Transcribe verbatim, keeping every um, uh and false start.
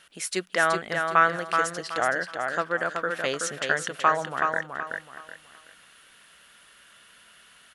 He stooped down and fondly kissed his daughter, covered up her face, and turned to follow Margaret.